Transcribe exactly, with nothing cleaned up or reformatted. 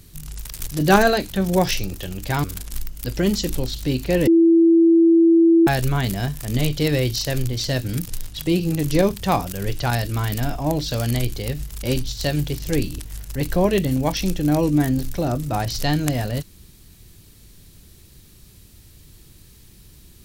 The dialect of Washington comes. The principal speaker is a retired miner, a native, aged seventy-seven, speaking to Joe Todd, a retired miner, also a native, aged seventy-three, recorded in Washington Old Men's Club by Stanley Ellis.